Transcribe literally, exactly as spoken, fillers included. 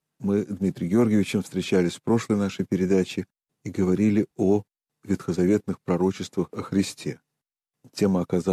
Мы с Дмитрием Георгиевичем встречались в прошлой нашей передаче и говорили о ветхозаветных пророчествах о Христе. Тема оказалась